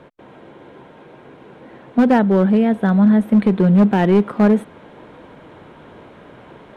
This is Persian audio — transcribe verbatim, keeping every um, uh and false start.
ما در برهه‌ای از زمان هستیم که دنیا برای کار